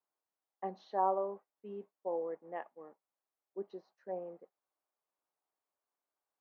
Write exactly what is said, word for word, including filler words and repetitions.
and shallow feed-forward network which is trained